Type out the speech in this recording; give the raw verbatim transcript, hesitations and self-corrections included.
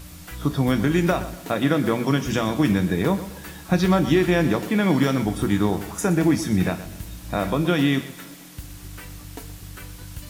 소통을 늘린다, 이런 명분을 주장하고 있는데요. 하지만 이에 대한 역기능을 우려하는 목소리도 확산되고 있습니다. 먼저 이